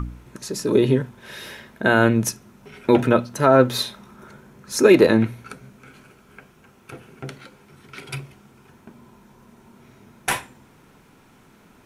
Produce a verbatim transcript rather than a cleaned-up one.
This is the way here. And open up the tabs, slide it in.